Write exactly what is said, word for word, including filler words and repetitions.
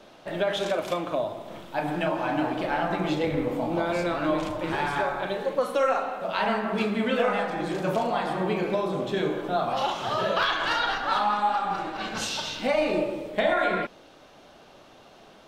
You've actually got a phone call. I've, no, I know. We can't, I don't think we should take him to a phone call. No, no, no. no. no. Uh, I mean, let's throw it up. I don't. We, we really don't have to because the phone lines where we can close them too. Oh. um, hey, Harry.